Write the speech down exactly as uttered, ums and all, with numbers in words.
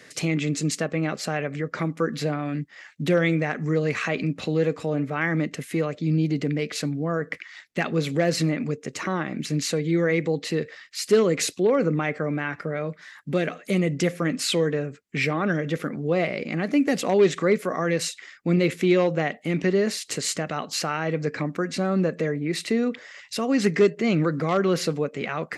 tangents and stepping outside of your comfort zone during that really heightened political environment to feel like you needed to make some work that was resonant with the times. And so you were able to still explore the micro macro, but in a different sort of genre, a different way. And I think that's always great for artists when they feel that impetus to step outside of the comfort zone that they're used to. It's always a good thing, regardless of what the outcome